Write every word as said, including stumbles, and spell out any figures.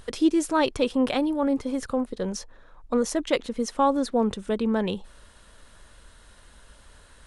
but he disliked taking anyone into his confidence on the subject of his father's want of ready money.